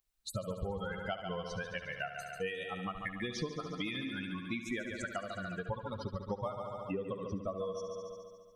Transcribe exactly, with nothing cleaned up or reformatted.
Estado por eh, Carlos eh, Herrera. Eh, al margen de eso, también hay noticias ya sacadas en el deporte, la Supercopa y otros resultados